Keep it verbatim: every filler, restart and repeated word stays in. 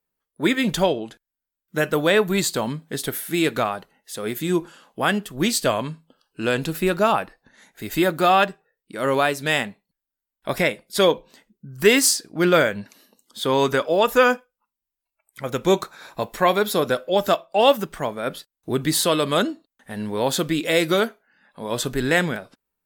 We've been told that the way of wisdom is to fear God. So if you want wisdom, learn to fear God. If you fear God, you're a wise man. Okay, so this we learn. So the author of the book of Proverbs, or the author of the Proverbs, would be Solomon, and will also be Agur, and will also be Lemuel.